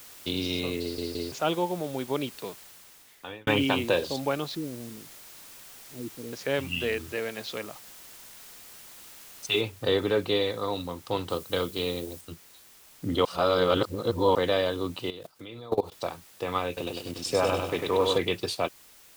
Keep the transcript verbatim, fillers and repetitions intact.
Y... es algo como muy bonito. A mí me y encanta eso. Son buenos sin, a diferencia de, de, de Venezuela. Sí, yo creo que es un buen punto. Creo que yo de valor es algo que a mí me gusta. El tema de que la gente sea respetuosa y que te salga.